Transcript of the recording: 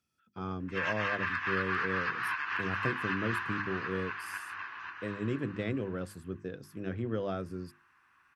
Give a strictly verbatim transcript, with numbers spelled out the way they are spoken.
Um, there are a lot of gray areas, and I think for most people, it's and, and even Daniel wrestles with this. You know, he realizes